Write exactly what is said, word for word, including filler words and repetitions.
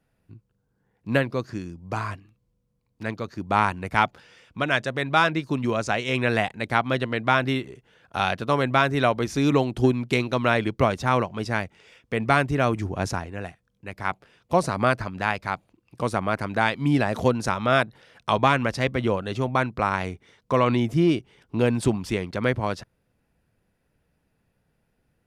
นั่นก็คือบ้านนั่นก็คือบ้านนะครับมันอาจจะเป็นบ้านที่คุณอยู่อาศัยเองนั่นแหละนะครับไม่จำเป็นบ้านที่จะต้องเป็นบ้านที่เราไปซื้อลงทุนเก็งกำไรหรือปล่อยเช่าหรอกไม่ใช่เป็นบ้านที่เราอยู่อาศัยนั่นแหละนะครับก็สามารถทำได้ครับก็สามารถทำได้มีหลายคนสามารถเอาบ้านมาใช้ประโยชน์ในช่วงบ้านปลายกรณีที่เงินสุ่มเสี่ยงจะไม่พอ